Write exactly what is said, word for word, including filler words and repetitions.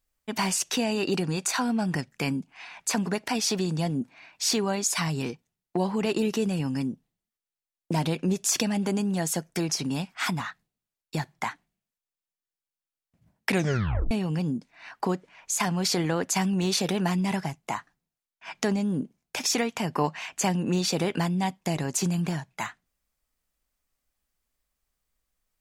바스키아의 이름이 처음 언급된 천구백팔십이 년 시월 사일 워홀의 일기 내용은 나를 미치게 만드는 녀석들 중에 하나였다. 그런 내용은 곧 사무실로 장 미셸을 만나러 갔다. 또는 택시를 타고 장 미셸을 만났다로 진행되었다.